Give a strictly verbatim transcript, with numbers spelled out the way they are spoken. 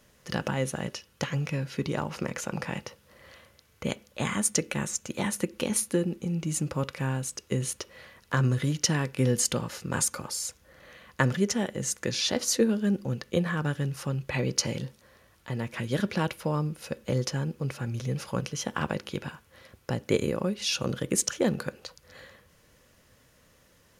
ihr dabei seid. Danke für die Aufmerksamkeit. Der erste Gast, die erste Gästin in diesem Podcast ist Amrita Gilsdorf-Maskos. Amrita ist Geschäftsführerin und Inhaberin von Perrytail, einer Karriereplattform für eltern- und familienfreundliche Arbeitgeber, bei der ihr euch schon registrieren könnt.